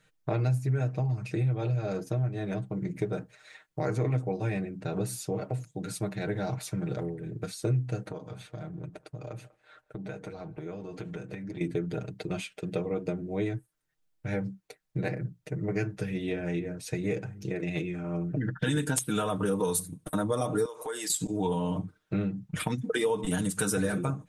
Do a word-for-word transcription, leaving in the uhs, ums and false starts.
الناس دي بقى طبعا هتلاقيها بقى لها زمن يعني أطول من كده. وعايز أقول لك والله يعني أنت بس واقف وجسمك هيرجع أحسن من الأول، بس أنت توقف، فاهم؟ أنت توقف، تبدأ تلعب رياضة، تبدأ تجري، تبدأ تنشط الدورة الدموية، فاهم؟ لا بجد هي هي سيئة يعني هي. خليني كسل العب رياضه اصلا، انا بلعب رياضه كويس والحمد مم. لله رياضي يعني في كذا لعبه.